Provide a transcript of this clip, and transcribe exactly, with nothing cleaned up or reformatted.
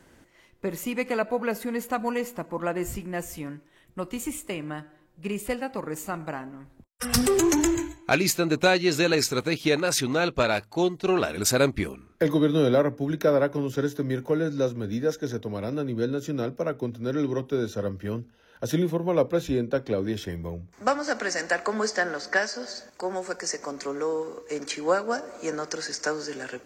Percibe que la población está molesta por la designación. Notisistema, Griselda Torres Zambrano. Alistan detalles de la Estrategia Nacional para controlar el sarampión. El Gobierno de la República dará a conocer este miércoles las medidas que se tomarán a nivel nacional para contener el brote de sarampión. Así lo informó la presidenta Claudia Sheinbaum. Vamos a presentar cómo están los casos, cómo fue que se controló en Chihuahua y en otros estados de la República.